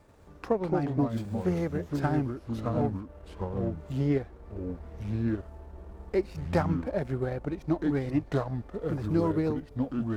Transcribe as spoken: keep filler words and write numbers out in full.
Probably, Probably my most my favourite time, time of year. year. It's damp everywhere, but it's not it's raining. Damp everywhere, and there's no real. But it's not raining.